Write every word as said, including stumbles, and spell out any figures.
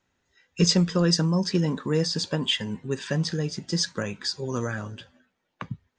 It employs a multi-link rear suspension with ventilated disc brakes all around.